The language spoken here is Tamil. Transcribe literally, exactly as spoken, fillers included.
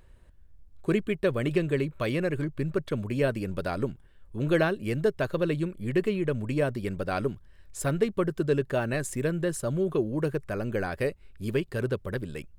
குறிப்பிட்ட வணிகங்களைப் பயனர்கள் பின்பற்ற முடியாது என்பதாலும், உங்களால் எந்தத் தகவலையும் இடுகையிட முடியாது என்பதாலும், சந்தைப்படுத்துதலுக்கான சிறந்த சமூக ஊடகத் தளங்களாக இவை கருதப்படவில்லை.